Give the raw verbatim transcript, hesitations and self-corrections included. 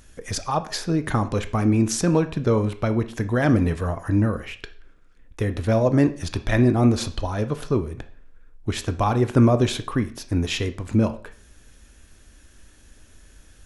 is obviously accomplished by means similar to those by which the graminivora are nourished. Their development is dependent on the supply of a fluid, which the body of the mother secretes in the shape of milk.